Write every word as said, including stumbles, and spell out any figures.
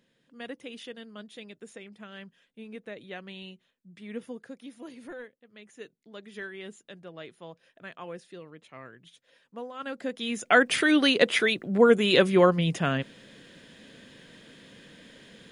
meditation and munching at the same time. You can get that yummy, beautiful cookie flavor. It makes it luxurious and delightful, and I always feel recharged. Milano cookies are truly a treat worthy of your me time.